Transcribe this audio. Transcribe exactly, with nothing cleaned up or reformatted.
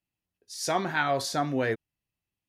somehow, some way,